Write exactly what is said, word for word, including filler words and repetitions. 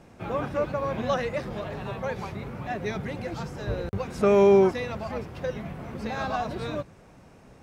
Don't talk about wallahi ikhwa, ikhwa, they are bringing us uh, what so saying about us, kill, saying about us.